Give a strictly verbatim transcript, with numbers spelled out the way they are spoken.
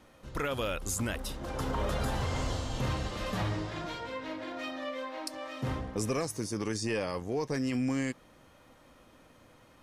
Право знать. Здравствуйте, друзья. Вот они мы.